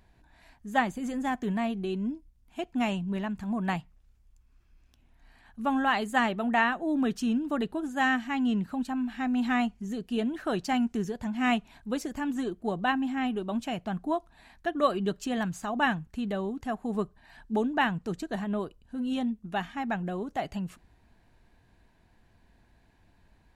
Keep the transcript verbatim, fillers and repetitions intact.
Giải sẽ diễn ra từ nay đến hết ngày mười lăm tháng một này. Vòng loại giải bóng đá U mười chín vô địch quốc gia hai không hai hai dự kiến khởi tranh từ giữa tháng hai với sự tham dự của ba mươi hai đội bóng trẻ toàn quốc. Các đội được chia làm sáu bảng thi đấu theo khu vực, bốn bảng tổ chức ở Hà Nội, Hưng Yên và hai bảng đấu tại thành phố